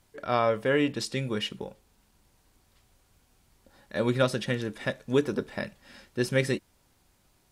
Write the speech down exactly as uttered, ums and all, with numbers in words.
are very distinguishable. And we can also change the pen, width of the pen. This makes it